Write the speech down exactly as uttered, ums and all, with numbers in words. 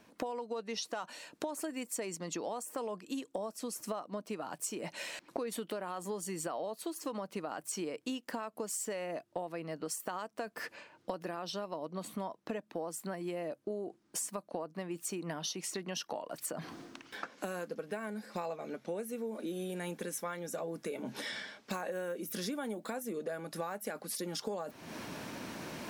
polugodišta posledica između ostalog i odsustva motivacije. Koji su to razlozi za odsustvo motivacije i kako se ovaj nedostatak odražava, odnosno prepoznaje u svakodnevici naših srednjoškolaca? Dobar dan, hvala vam na pozivu i na interesovanju za ovu temu. Pa, istraživanje ukazuju da je motivacija kod srednjoškolaca